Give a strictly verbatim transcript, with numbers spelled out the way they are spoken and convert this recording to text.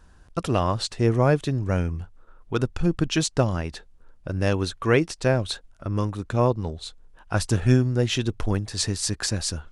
At last he arrived in Rome, where the Pope had just died, and there was great doubt among the cardinals as to whom they should appoint as his successor.